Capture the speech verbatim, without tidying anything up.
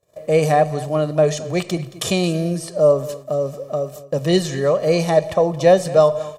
Ahab was one of the most wicked kings of, of, of, of Israel. Ahab told Jezebel